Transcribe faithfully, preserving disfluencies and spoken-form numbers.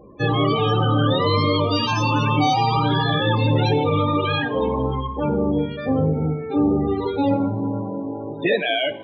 Dinner